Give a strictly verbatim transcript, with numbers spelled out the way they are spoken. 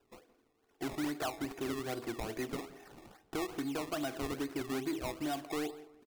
उसमें काफी स्टोरेज भर चुका है, ठीक है। तो सिंपल सा मेथड देखिए, जो भी अपने आप को